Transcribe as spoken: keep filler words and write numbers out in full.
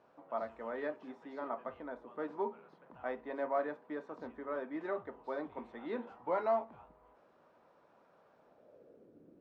para que vayan y sigan la página de su Facebook. Ahí tiene varias piezas en fibra de vidrio que pueden conseguir. Bueno,